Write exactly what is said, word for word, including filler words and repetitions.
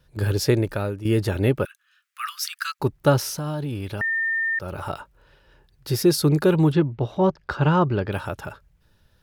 घर से निकाल दिए जाने पर पड़ोसी का कुत्ता सारी रात रोता रहा जिसे सुनकर मुझे बहुत खराब लग रहा था।